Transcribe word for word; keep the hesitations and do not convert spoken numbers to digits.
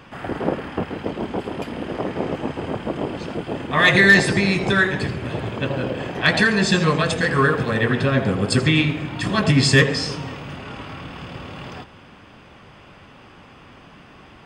All right, here is the B thirty. I turn this into a much bigger airplane every time, though. It's a B twenty-six.